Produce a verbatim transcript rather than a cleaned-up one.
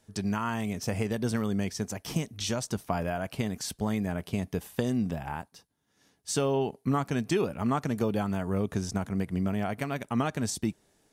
denying it and say, hey, that doesn't really make sense. I can't justify that. I can't explain that. I can't defend that. So I'm not going to do it. I'm not going to go down that road because it's not going to make me money. I, I'm not, I'm not going to speak